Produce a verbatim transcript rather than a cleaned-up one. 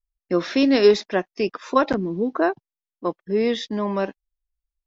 Jo fine ús praktyk fuort om 'e hoeke op húsnûmer